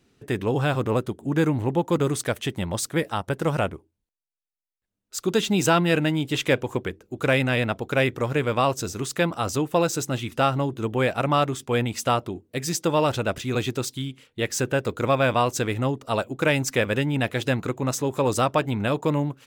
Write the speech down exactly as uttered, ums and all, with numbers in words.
dlouhého doletu k úderům hluboko do Ruska včetně Moskvy a Petrohradu. Skutečný záměr není těžké pochopit. Ukrajina je na pokraji prohry ve válce s Ruskem a zoufale se snaží vtáhnout do boje armádu Spojených států. Existovala řada příležitostí, jak se této krvavé válce vyhnout, ale ukrajinské vedení na každém kroku naslouchalo západním neokonům,